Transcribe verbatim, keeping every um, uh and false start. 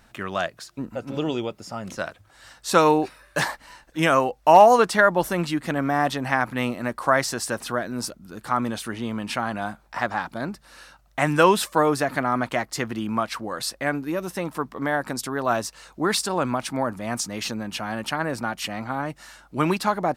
your legs. That's literally what the sign said. So, you know, all the terrible things you can imagine happening in a crisis that threatens the communist regime in China have happened. And those froze economic activity much worse. And the other thing for Americans to realize, we're still a much more advanced nation than China. China is not Shanghai. When we talk about